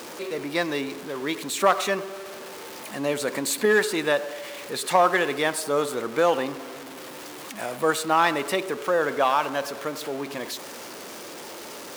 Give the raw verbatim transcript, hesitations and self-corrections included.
They begin the, the reconstruction, and there's a conspiracy that is targeted against those that are building. Uh, verse nine, they take their prayer to God, and that's a principle we can expect.